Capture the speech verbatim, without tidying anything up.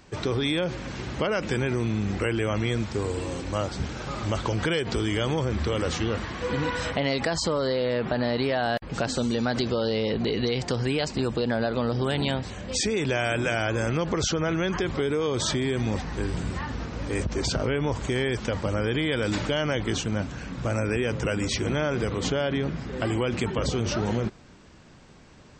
estos días para tener un relevamiento más, más concreto, digamos, en toda la ciudad. En el caso de Panadería, un caso emblemático de, de, de estos días, digo, ¿pueden hablar con los dueños? Sí, la, la, la, no personalmente, pero sí hemos... Eh, Este, sabemos que esta panadería, La Lucana, que es una panadería tradicional de Rosario, al igual que pasó en su momento